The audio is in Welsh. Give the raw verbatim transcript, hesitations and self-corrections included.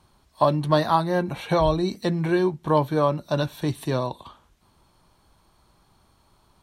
Ond mae angen rheoli unrhyw brofion yn effeithiol.